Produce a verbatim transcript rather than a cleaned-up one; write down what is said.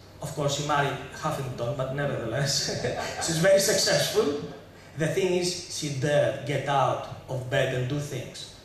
Of course, she married Huffington, but nevertheless, she's very successful. The thing is, she dared get out of bed and do things.